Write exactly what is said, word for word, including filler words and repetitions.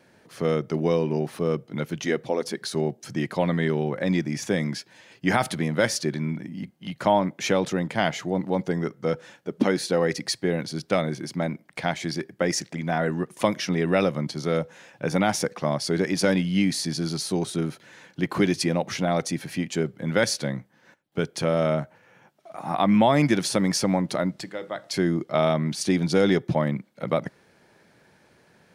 for the world or for, you know, for geopolitics or for the economy or any of these things, you have to be invested in. You, you can't shelter in cash. One one thing that the, the post oh eight experience has done is it's meant cash is basically now ir- functionally irrelevant as a as an asset class. So its only use is as a source of liquidity and optionality for future investing. But uh, I'm minded of something someone, to, and to go back to um, Stephen's earlier point about the